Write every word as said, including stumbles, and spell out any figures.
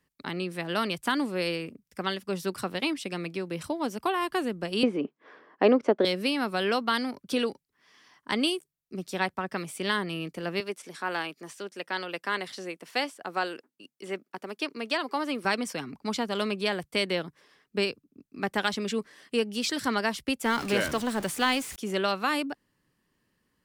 אני ואלון יצאנו והתכוון לפגוש זוג חברים שגם הגיעו באיחור, אז הכל היה כזה באיזי. היינו קצת רעבים, אבל לא באנו, כאילו, אני מכירה את פארק המסילה, אני תל אביבית, סליחה להתנסות לכאן או לכאן, איך שזה יתפס, אבל זה, אתה מגיע, מגיע למקום הזה עם וייב מסוים, כמו שאתה לא מגיע לתדר, במטרה שמישהו יגיש לך מגש פיצה, כן. ויחתוך לך את הסלייס, כי זה לא הווייב,